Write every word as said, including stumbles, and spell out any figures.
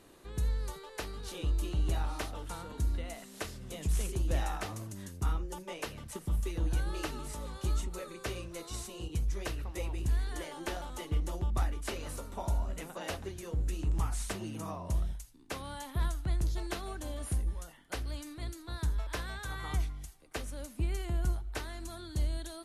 Chinky, y'all. So, so deaf. M C, y'all. I'm the man to fulfill your needs. Get you everything that you see in your dreams, baby. Let nothing and nobody tear us apart. And forever you'll be my sweetheart. Boy, haven't you noticed the gleam in my eye? Because of you.